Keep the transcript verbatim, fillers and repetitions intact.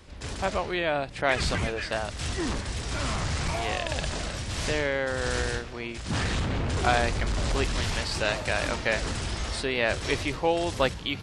How about we uh, try some of this out? Yeah, there we... I completely missed that guy. Okay, so yeah, if you hold, like, you